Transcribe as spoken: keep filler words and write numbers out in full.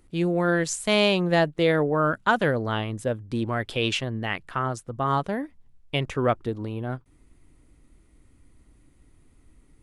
You were saying that there were other lines of demarcation that caused the bother? Interrupted Lena.